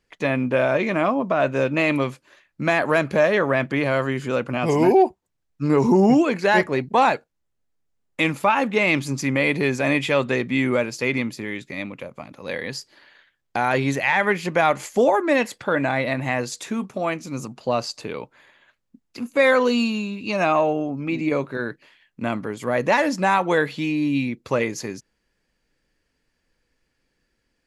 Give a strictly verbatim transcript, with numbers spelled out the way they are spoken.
and, uh, you know, by the name of Matt Rempe or Rempe, however you feel like pronouncing Who? it. Who? Exactly. But in five games since he made his N H L debut at a Stadium Series game, which I find hilarious, uh, he's averaged about four minutes per night and has two points and is a plus two. Fairly, you know, mediocre numbers, right? That is not where he plays his